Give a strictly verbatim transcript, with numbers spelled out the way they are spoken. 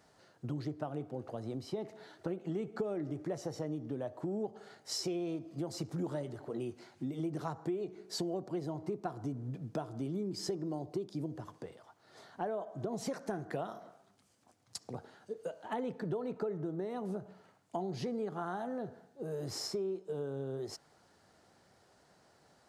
dont j'ai parlé pour le troisième siècle. L'école des places sassanides de la cour, c'est plus raide, quoi. Les, les, les drapés sont représentés par des, par des lignes segmentées qui vont par paires. Alors, dans certains cas, dans l'école de Merv, en général, euh, c'est... Euh,